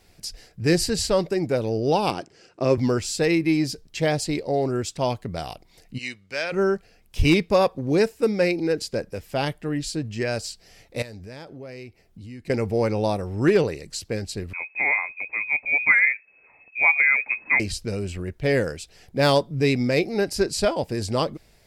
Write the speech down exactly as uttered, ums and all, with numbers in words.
This is something that a lot of Mercedes chassis owners talk about. You better keep up with the maintenance that the factory suggests, and that way you can avoid a lot of really expensive those repairs. Now, the maintenance itself is not